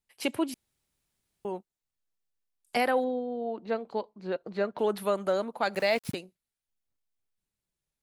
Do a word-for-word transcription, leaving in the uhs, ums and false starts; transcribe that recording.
Tipo, de- era o Jean- Jean- Jean-Claude Van Damme com a Gretchen.